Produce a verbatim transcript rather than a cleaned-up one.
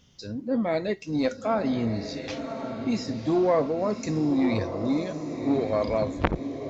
Lameɛna akken yeqqar yinzi, iteddu waḍu akken ur yehwi uɣerrabu.